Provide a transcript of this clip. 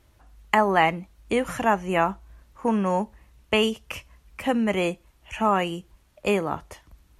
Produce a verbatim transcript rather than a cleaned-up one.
Elen, uwchraddio, hwnnw, beic, Cymru, rhoi, aelod.